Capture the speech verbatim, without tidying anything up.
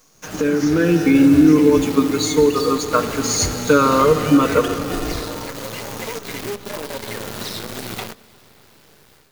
There may be neurological disorders that disturb metabolism.